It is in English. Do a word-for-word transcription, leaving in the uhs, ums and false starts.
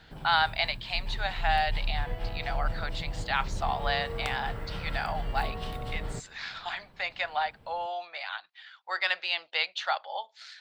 Um, and it came to a head, and, you know, our coaching staff saw it, and, you know, like, it's, I'm thinking, like, oh man, we're going to be in big trouble.